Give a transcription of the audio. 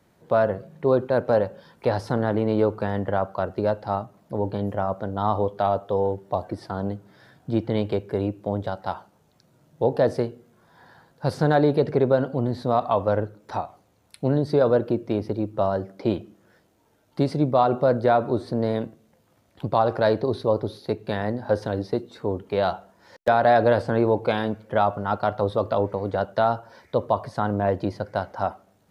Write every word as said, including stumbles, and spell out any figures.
पर ट्विटर पर कि हसन अली ने जो कैन ड्रॉप कर दिया था, वो कैन ड्रॉप ना होता तो पाकिस्तान जीतने के करीब पहुंच जाता। वो कैसे? हसन अली के तकरीबन उन्नीसवां ओवर था, उन्नीसवें ओवर की तीसरी बॉल थी। तीसरी बॉल पर जब उसने बॉल कराई तो उस वक्त उससे कैन हसन अली से छूट गया जा रहा है। अगर हसन अली वो कैन ड्रॉप ना करता, उस वक्त आउट हो जाता तो पाकिस्तान मैच जीत सकता था।